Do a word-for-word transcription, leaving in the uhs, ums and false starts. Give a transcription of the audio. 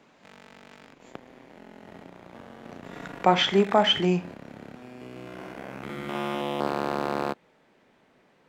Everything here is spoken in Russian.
пошли пошли